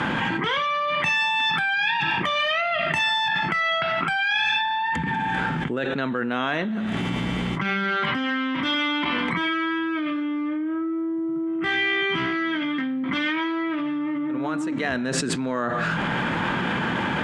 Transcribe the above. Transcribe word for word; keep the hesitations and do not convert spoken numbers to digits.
Lick number nine. And once again, this is more